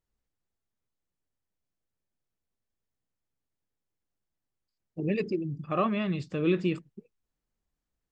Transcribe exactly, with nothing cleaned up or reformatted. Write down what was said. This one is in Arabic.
استابيليتي بنت حرام يعني، استابيليتي.